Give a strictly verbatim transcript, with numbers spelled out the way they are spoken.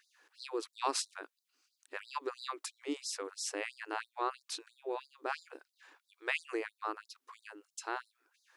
He was Boston. It all belonged to me, so to say, and I wanted to know all about it. But mainly I wanted to put in the time.